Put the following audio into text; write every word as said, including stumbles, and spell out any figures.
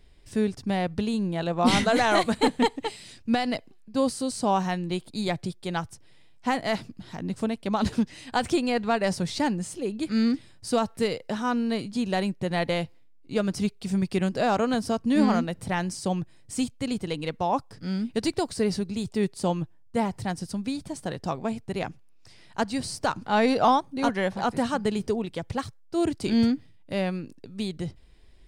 fult med bling eller vad handlar det om? Men då så sa Henrik i artikeln att Hen- äh, Henrik von Eckermann att King Edward är så känslig mm. så att eh, han gillar inte när det ja, men trycker för mycket runt öronen, så att nu mm. har han ett träns som sitter lite längre bak. Mm. Jag tyckte också det såg lite ut som det här tränset som vi testade ett tag. Vad hette det? Adjusta. Ja, ja det gjorde att, det faktiskt. Att det hade lite olika plattor typ mm. eh, vid